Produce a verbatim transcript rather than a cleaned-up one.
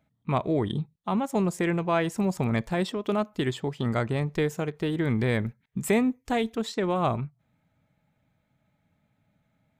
まあ、多い。Amazon のセールの場合、そもそもね、対象となっている商品が限定されているんで、全体としては、